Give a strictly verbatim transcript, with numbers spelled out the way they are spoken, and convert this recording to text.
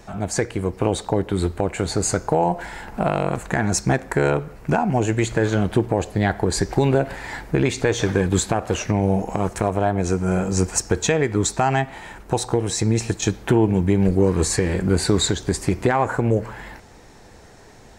На всеки въпрос, който започва с ако, в крайна сметка, да, може би ще да натрупа още някоя секунда, дали щеше да е достатъчно това време, за да, за да спечели, да остане, по-скоро си мисля, че трудно би могло да се, да се осъществи. Трябваха му